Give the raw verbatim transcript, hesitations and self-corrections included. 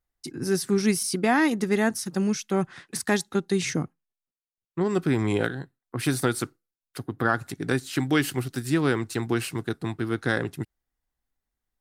за свою жизнь себя и доверяться тому, что скажет кто-то еще. Ну, например, вообще становится такой практикой, да, чем больше мы что-то делаем, тем больше мы к этому привыкаем, тем